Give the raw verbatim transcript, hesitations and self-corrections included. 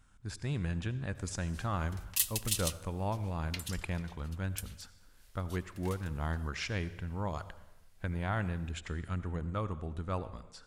The steam engine, at the same time, opened up the long line of mechanical inventions, by which wood and iron were shaped and wrought, and the iron industry underwent notable developments.